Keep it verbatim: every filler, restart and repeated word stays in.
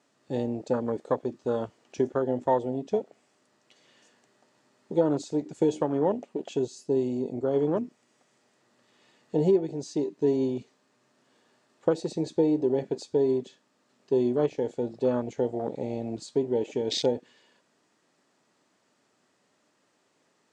and um, we've copied the two program files we need to it. We'll go on and select the first one we want, which is the engraving one. And here we can set the processing speed, the rapid speed, the ratio for the down travel, and speed ratio. So